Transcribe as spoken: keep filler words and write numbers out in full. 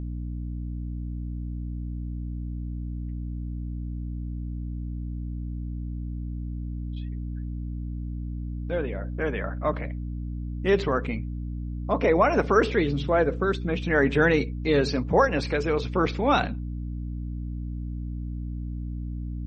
There they are. There they are. Okay. It's working. Okay, one of the first reasons why the first missionary journey is important is because it was the first one.